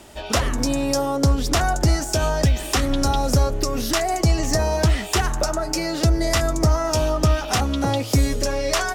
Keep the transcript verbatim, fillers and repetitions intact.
От нее нужно плясать, назад уже нельзя. Помоги же мне, мама, она хитрая.